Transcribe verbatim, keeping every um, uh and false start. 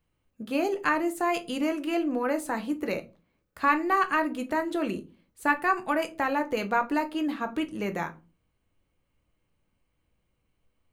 ᱜᱮᱞ ᱟᱨᱮ ᱥᱟᱭ ᱤᱨᱟᱹᱞ ᱜᱮᱞ ᱢᱚᱲᱮ ᱥᱟᱹᱦᱤᱛ ᱨᱮ ᱠᱷᱟᱱᱱᱟ ᱟᱨ ᱜᱤᱛᱟᱧᱡᱚᱞᱤ ᱥᱟᱠᱟᱢ ᱚᱲᱮᱡ ᱛᱟᱞᱟᱛᱮ ᱵᱟᱯᱞᱟ ᱠᱤᱱ ᱦᱟᱹᱯᱤᱫ ᱞᱮᱫᱟ ᱾